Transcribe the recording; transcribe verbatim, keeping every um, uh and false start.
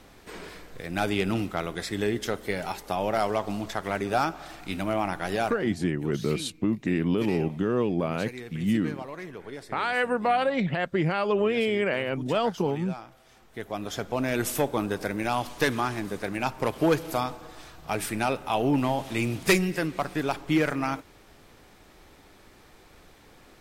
Eh, nadie nunca. Lo que sí le he dicho es que hasta ahora he hablado con mucha claridad y no me van a callar. Crazy with the spooky little girl like you. Hi everybody, happy Halloween and welcome. Que cuando se pone el foco en determinados temas, en determinadas propuestas, al final a uno le intenten partir las piernas.